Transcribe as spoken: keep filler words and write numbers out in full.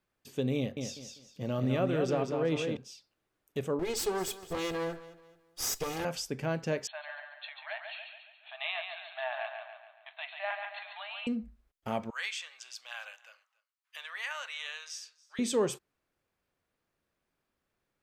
finance, and on the other is operations. If a resource planner staffs the contact center too rich, finance is mad at them. If they staff it too lean, operations is mad at them. And the reality is, resource